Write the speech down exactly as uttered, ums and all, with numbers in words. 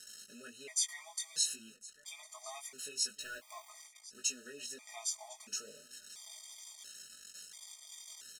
and when he had scrambled to his feet, looking at the laughing face of Tad Butler, which enraged him past all control.